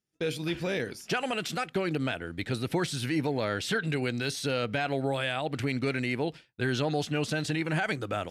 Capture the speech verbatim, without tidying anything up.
specialty players. Gentlemen, it's not going to matter because the forces of evil are certain to win this uh, battle royale between good and evil. There's almost no sense in even having the battle.